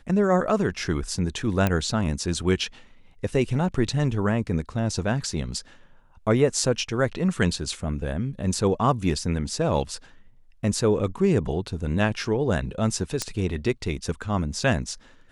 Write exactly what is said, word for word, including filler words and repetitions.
And there are other truths in the two latter sciences which, if they cannot pretend to rank in the class of axioms, are yet such direct inferences from them, and so obvious in themselves, and so agreeable to the natural and unsophisticated dictates of common sense,